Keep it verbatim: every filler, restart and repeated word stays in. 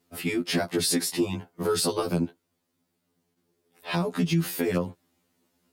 Matthew chapter sixteen, verse eleven. How could you fail